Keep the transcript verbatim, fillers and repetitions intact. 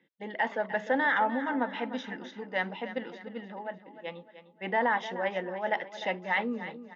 للأسف، بس أنا عمومًا ما باحبش الأسلوب ده، أنا باحب الأسلوب اللي هو ال يعني بدلع شوية، اللي هو لأ تشجعيني،